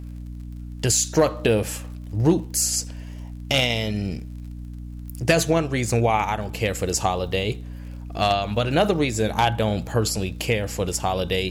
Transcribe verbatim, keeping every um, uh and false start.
destructive roots. And that's one reason why I don't care for this holiday. Um, but another reason I don't personally care for this holiday